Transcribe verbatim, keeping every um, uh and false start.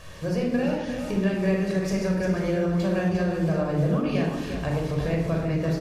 Desembre tindrem grans accés al cremallera de Montserrat i al de la Vall de Núria. Aquest ofert permet